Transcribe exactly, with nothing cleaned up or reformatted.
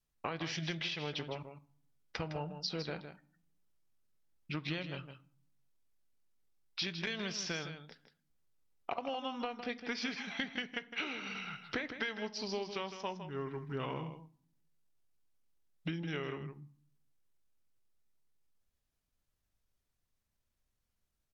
Ay düşündüğüm kişi mi acaba? Tamam söyle. Rukiye mi? Ciddi misin? Ama onun ben pek de şey... pek de mutsuz olacağını sanmıyorum ya. Bilmiyorum.